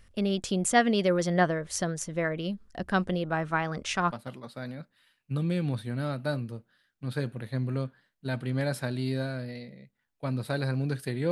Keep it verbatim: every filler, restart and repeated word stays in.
In eighteen seventy, there was another of some severity, accompanied by violent shock. Pasar los años, no me emocionaba tanto. No sé, por ejemplo, la primera salida, eh, cuando sales al mundo exterior.